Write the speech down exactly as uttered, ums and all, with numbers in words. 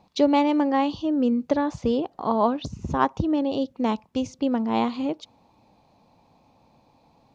जो मैंने मंगाए हैं मिंत्रा से, और साथ ही मैंने एक नेक पीस भी मंगाया है।